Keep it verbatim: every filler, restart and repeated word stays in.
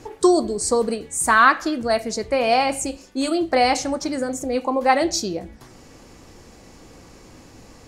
tudo sobre saque do F G T S e o empréstimo utilizando esse meio como garantia.